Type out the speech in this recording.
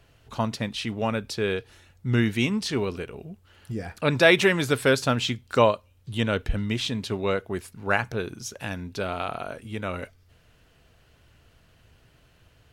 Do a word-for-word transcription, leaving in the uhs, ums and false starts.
content she wanted to move into a little. Yeah. And Daydream is the first time she got, you know, permission to work with rappers and, uh, you know,